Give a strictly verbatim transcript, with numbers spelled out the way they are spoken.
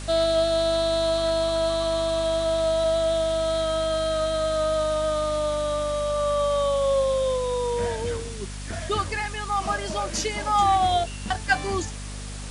do Grêmio Novo Horizontino, marca dos